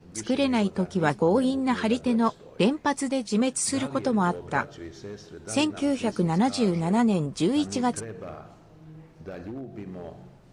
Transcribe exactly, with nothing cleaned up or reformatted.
作れないときは強引な張り手の連発で自滅することもあった。せんきゅうひゃくななじゅうななねんじゅういちがつ